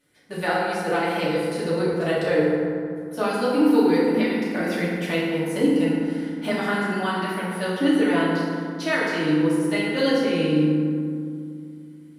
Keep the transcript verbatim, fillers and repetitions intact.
the values that I have to the work that I do. So I was looking for work and having to go through Training and Seek and have one hundred and one different filters around charity or sustainability,